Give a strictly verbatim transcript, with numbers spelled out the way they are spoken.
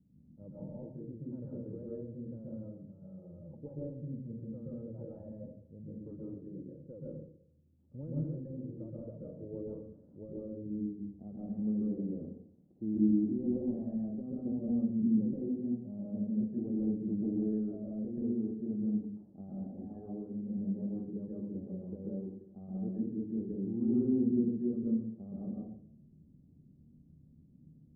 Um, also, this is kind of addressing some uh, questions and concerns that I had in the first video. So, one of the things we talked about before was the main radio. To be able to have some form of communication uh, in a situation to where uh, failover systems uh, and power and the network dealt with them. So, uh, this is just a really good system. Um,